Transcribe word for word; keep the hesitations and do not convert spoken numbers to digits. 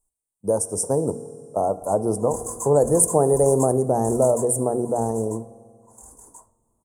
that's sustainable. I, I just don't. Well, at this point, it ain't money buying love. It's money buying